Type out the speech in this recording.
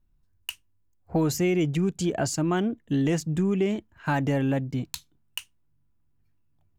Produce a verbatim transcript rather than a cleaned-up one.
Hooseere juutii asaman, les duule haa nder ladde.